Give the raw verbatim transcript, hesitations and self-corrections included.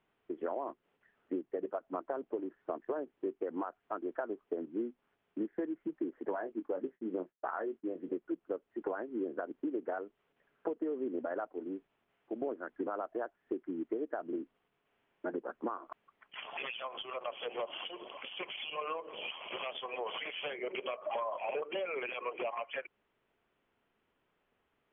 région, le départemental police centrale, c'était Marc André Calestengui, il félicite les citoyens qui prennent des décisions pareilles, qui invitent tous les citoyens qui ont des habitudes illégales pour venir à la police pour bon gens qui va la paix et sécurité rétablie dans le département. Les gens qui ont fait toute section de la zone, c'est le département modèle, les gens qui ont